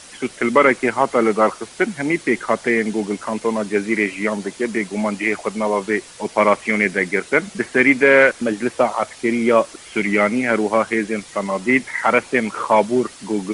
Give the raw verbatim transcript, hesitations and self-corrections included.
Tilbareki hata li darxistin hemî pêk hateyên Google kantona Cezîrê jiyan dike bêguman cihê xwe di nava vê operasyonê de girtin. Di serî de Meclisa Askerî ya Suryanî her wiha hêzên Senadîd heresên xabûr Google